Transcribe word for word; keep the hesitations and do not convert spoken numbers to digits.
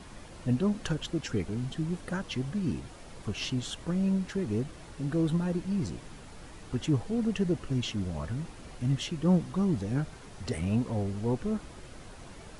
And don't touch the trigger until you've got your bead, for she's spring-triggered and goes mighty easy. But you hold her to the place you want her, and if she don't go there, dang old roper,